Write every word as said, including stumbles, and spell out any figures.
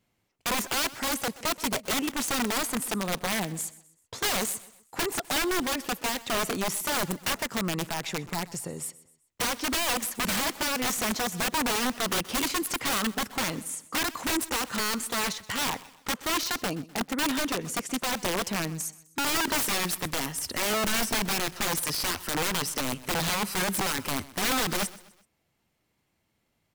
and is all priced at fifty to eighty percent less than similar brands. Plus, Quince only works with factories that use safe and ethical manufacturing practices. Pack your bags with high-quality essentials you'll be wearing for vacations to come with Quince. Go to quince.com slash pack for free shipping and three hundred sixty-five day returns. Mom deserves the best, and there's no better place to shop for Mother's Day than Whole Foods Market. They're the best